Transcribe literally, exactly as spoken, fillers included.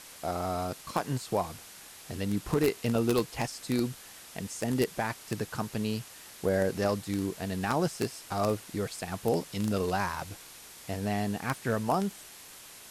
uh, cotton swab, and then you put it in a little test tube and send it back to the company where they'll do an analysis of your sample in the lab. And then after a month,